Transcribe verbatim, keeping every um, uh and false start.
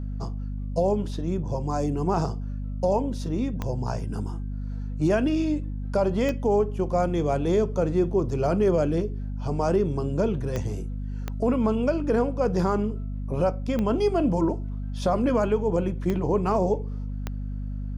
ओम श्री भौमाय नमः, ओम श्री भौमाय नमः। यानी कर्जे को चुकाने वाले और कर्जे को दिलाने वाले हमारे मंगल ग्रह हैं। उन मंगल ग्रहों का ध्यान रख के मन ही मन बोलो, सामने वाले को भली फील हो ना हो,